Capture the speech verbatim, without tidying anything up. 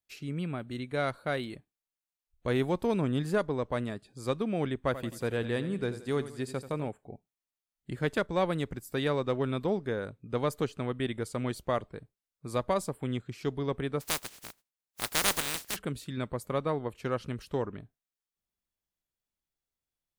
мимо берега Ахайи. По его тону нельзя было понять, задумал ли Пафий царя Леонида сделать здесь остановку. И хотя плавание предстояло довольно долгое, до восточного берега самой Спарты, запасов у них еще было предостаточно, а корабль не слишком сильно пострадал во вчерашнем шторме.